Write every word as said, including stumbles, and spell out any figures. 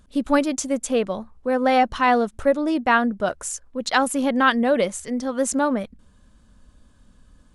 He pointed to the table, where lay a pile of prettily bound books, which Elsie had not noticed until this moment.